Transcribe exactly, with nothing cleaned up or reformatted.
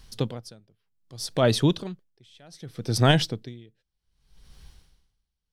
сто процентов. Просыпаясь утром, ты счастлив, и ты знаешь, что ты